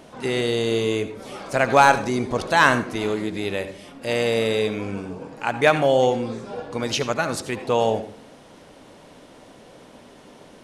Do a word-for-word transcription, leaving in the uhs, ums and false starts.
E traguardi importanti, voglio dire. E abbiamo, come diceva Tano, scritto